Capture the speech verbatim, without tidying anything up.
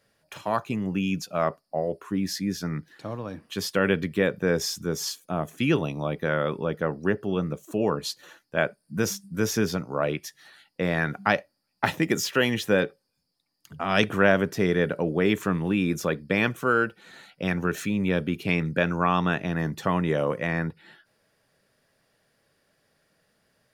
talking leads up all preseason. Totally. Just started to get this this uh, feeling like a like a ripple in the force that this this isn't right. And I I think it's strange that I gravitated away from leads like Bamford and Rafinha became Benrahma and Antonio. And